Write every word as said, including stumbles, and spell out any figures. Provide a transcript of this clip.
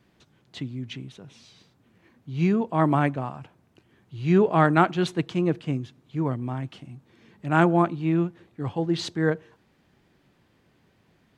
to you, Jesus. You are my God. You are not just the King of Kings. You are my King. And I want you, your Holy Spirit,